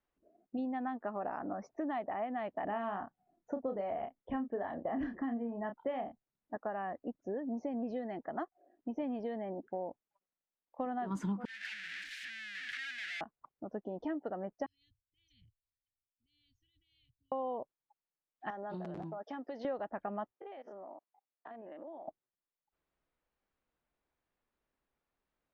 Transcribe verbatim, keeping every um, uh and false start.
みんななんかほら、あの、室内で会えないから、外でキャンプだみたいな感じになって、だから、いつ ?にせんにじゅうねんかな ?にせんにじゅうねんにこう、コロナの時にキャンプがめっちゃ流行って、こう、あ、なんだろうな、うん、そのキャンプ需要が高まって、その、アニメも、